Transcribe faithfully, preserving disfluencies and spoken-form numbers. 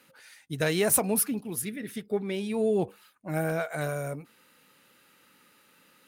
E daí essa música, inclusive, ele ficou meio... Uh, uh,